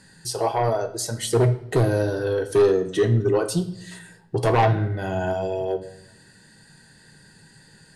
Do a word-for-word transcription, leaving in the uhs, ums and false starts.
بصراحة لسه مشترك آه، في الجيم دلوقتي، وطبعا آه،